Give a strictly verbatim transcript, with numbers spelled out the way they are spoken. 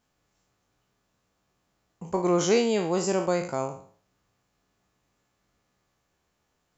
погружение в озеро байкал